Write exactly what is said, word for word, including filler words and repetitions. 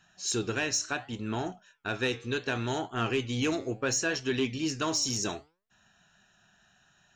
se dresse rapidement, avec notamment un raidillon au passage de l'église d'Ancizan.